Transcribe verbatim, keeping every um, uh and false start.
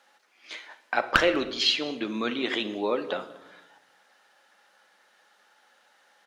Après l'audition de Molly Ringwald,